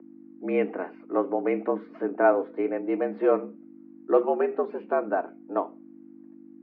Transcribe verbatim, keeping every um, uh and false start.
Mientras los momentos centrados tienen dimensión, los momentos estándar no.